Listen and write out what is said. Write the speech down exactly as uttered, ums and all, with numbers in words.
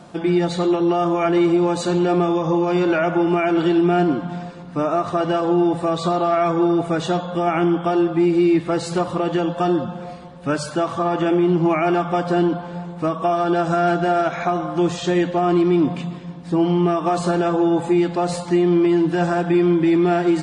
النبي صلى الله عليه وسلم وهو يلعب مع الغلمان فأخذه فصرعه فشق عن قلبه فاستخرج القلب فاستخرج منه علقة فقال: هذا حظ الشيطان منك، ثم غسله في طست من ذهب بماء